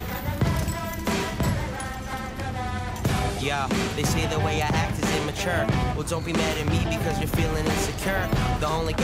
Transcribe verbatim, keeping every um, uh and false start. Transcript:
Yeah, they say the way I act is immature. Well, don't be mad at me because you're feeling insecure. The only